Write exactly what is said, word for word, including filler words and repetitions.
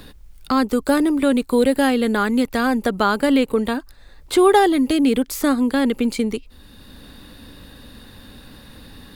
ఆ దుకాణంలోని కూరగాయల నాణ్యత అంత బాగా లేకుండా చూడాలంటే నిరుత్సాహంగా అనిపించింది.